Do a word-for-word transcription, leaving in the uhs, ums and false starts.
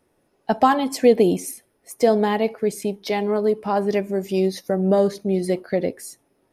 Upon its release, Stillmatic received generally positive reviews from most music critics.